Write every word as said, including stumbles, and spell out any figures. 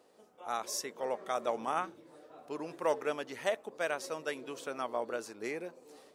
a ser colocada ao mar por um programa de recuperação da indústria naval brasileira